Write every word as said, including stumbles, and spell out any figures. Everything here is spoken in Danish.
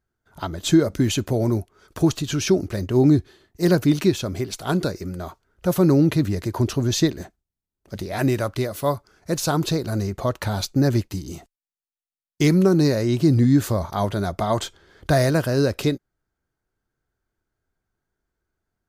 amatørbøsseporno, prostitution blandt unge eller hvilke som helst andre emner, der for nogen kan virke kontroversielle. Og det er netop derfor, at samtalerne i podcasten er vigtige. Emnerne er ikke nye for Out and About, der allerede er kendt